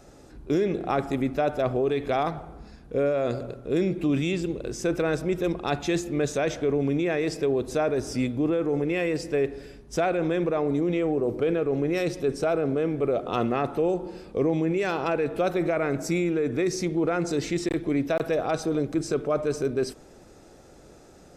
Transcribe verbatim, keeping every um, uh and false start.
în activitatea Horeca, în turism, să transmitem acest mesaj că România este o țară sigură, România este țară membră a Uniunii Europene, România este țară membră a NATO, România are toate garanțiile de siguranță și securitate astfel încât să poată să desfășoare